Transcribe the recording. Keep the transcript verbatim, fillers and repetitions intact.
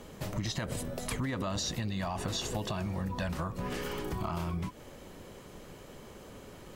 We just have three of us in the office full-time. We're in Denver. Um,